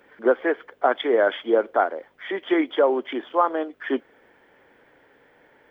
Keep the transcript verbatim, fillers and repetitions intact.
găsesc aceeași iertare. Și cei ce au ucis oameni și